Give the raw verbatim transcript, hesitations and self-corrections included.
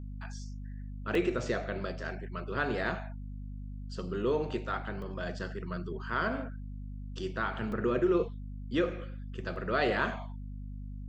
Mari kita siapkan bacaan firman Tuhan ya. Sebelum kita akan membaca firman Tuhan, kita akan berdoa dulu. Yuk, kita berdoa ya.